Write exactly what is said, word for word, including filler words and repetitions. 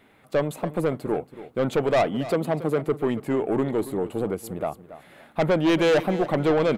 점 삼 퍼센트로 연초보다 이 점 삼 퍼센트포인트 오른 것으로 조사됐습니다. 한편 이에 대해 한국감정원은